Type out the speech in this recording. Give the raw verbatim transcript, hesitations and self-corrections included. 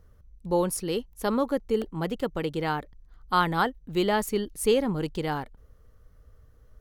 போன்ஸ்லே சமூகத்தில் மதிக்கப்படுகிறார், ஆனால் விலாஸில் சேர மறுக்கிறார்.